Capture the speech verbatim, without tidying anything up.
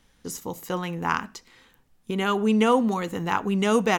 just fulfilling that. You know, we know more than that. We know better